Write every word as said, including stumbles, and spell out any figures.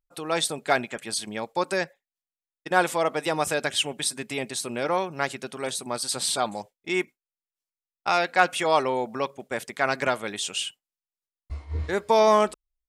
τουλάχιστον κάνει κάποια ζημιά. Οπότε την άλλη φορά, παιδιά, άμα θέλετε να χρησιμοποιήσετε τι εν τι στο νερό, να έχετε τουλάχιστον μαζί σας σάμο ή α, κάποιο άλλο μπλοκ που πέφτει, κάνα gravel ίσως. Λοιπόν,